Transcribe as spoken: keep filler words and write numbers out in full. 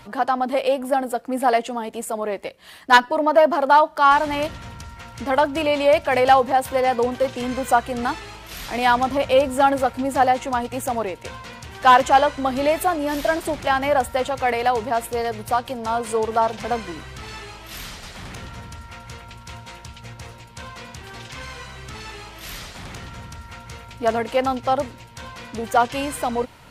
अपघातामध्ये एक जण जखमी झाल्याची माहिती समोर येते। नागपूरमध्ये भरधाव कारने धडक दिलेली आहे कडेला उभ्या असलेल्या दोन ते तीन दुचाकींना आणि यामध्ये एक जण जखमी झाल्याची माहिती समोर येते। कार चालक महिलेचं नियंत्रण सुटल्याने रस्त्याच्या कडेला उभ्या असलेल्या दुचाकींना जोरदार धडक दिली। या धडकेनंतर दुचाकी समोर